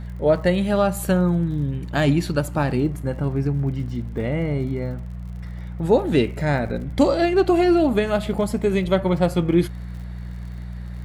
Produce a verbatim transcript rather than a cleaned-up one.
Ou até em relação a isso das paredes, né? Talvez eu mude de ideia. Vou ver, cara. Tô, ainda tô resolvendo. Acho que com certeza a gente vai conversar sobre isso